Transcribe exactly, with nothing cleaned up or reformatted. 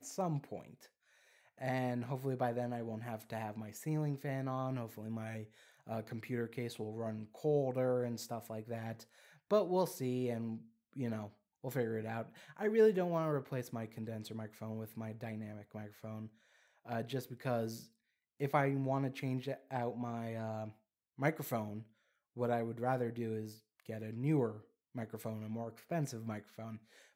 some point. And hopefully by then I won't have to have my ceiling fan on. Hopefully my uh, computer case will run colder and stuff like that. But we'll see, and, you know, we'll figure it out. I really don't want to replace my condenser microphone with my dynamic microphone, uh, just because if I want to change out my uh, microphone, what I would rather do is get a newer microphone, a more expensive microphone.